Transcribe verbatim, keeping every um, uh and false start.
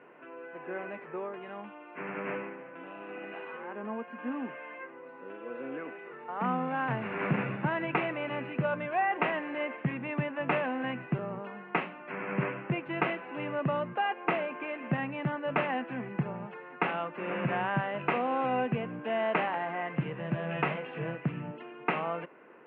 The girl next door, you know? I don't know what to do. It wasn't Luke. Alright. Honey came in and she got me red-handed, creepy with the girl next door. Picture this, we were both butt naked, banging on the bathroom door. How could I forget that I had given her an extra key? All the